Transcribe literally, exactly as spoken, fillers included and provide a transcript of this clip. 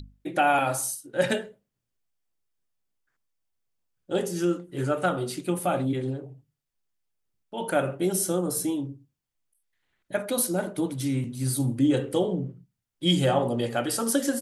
Tá. Antes, de- exatamente, o que que eu faria, né? Pô, cara, pensando assim. É porque o cenário todo de, de zumbi é tão irreal na minha cabeça. A não ser que você